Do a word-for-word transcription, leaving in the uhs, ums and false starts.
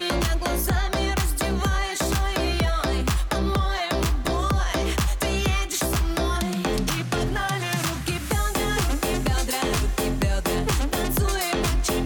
меня глазами раздеваешь, ой-ой-ой. По-моему, бой, ты едешь со мной. И погнали, руки, бедра, руки, бедра, руки, бедра. Танцуем,